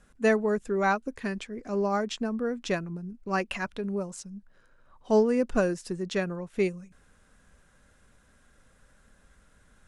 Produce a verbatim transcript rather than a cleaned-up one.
There were throughout the country a large number of gentlemen, like Captain Wilson, wholly opposed to the general feeling.